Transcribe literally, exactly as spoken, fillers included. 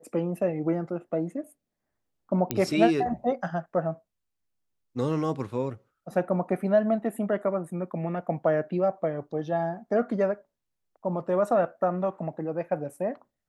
experiencia de vivir en otros países, como Y que sí, eh finalmente ajá, perdón. No, no, no, por favor. O sea, como que finalmente siempre acabas haciendo como una comparativa, pero pues ya creo que ya como te vas adaptando, como que lo dejas de hacer